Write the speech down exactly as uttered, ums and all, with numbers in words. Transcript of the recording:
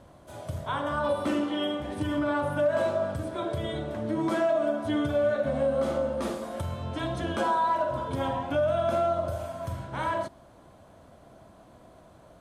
And I was thinking to myself, this could be to heaven, to the hell. Did you light up a candle?